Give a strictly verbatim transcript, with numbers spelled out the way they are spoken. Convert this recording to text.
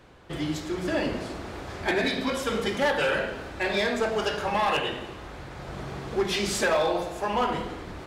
these two things. And then he puts them together and he ends up with a commodity, which he sells for money.